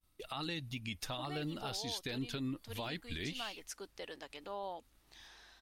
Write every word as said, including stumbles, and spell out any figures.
alle digitalen Assistenten weiblich?